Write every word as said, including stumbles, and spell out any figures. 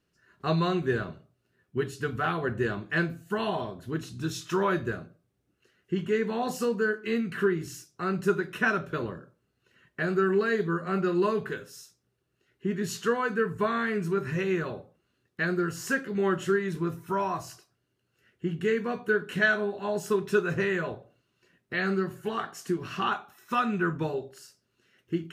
among them, which devoured them, and frogs, which destroyed them. He gave also their increase unto the caterpillar, and their labor unto locusts. He destroyed their vines with hail, and their sycamore trees with frost. He gave up their cattle also to the hail, and their flocks to hot thunderbolts. He